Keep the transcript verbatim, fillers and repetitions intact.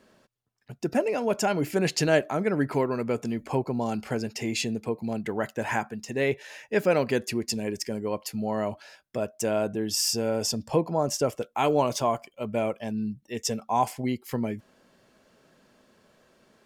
Depending on what time we finish tonight, I'm going to record one about the new Pokemon presentation, the Pokemon Direct that happened today. If I don't get to it tonight, it's going to go up tomorrow. But uh, there's uh, some Pokemon stuff that I want to talk about, and it's an off week for my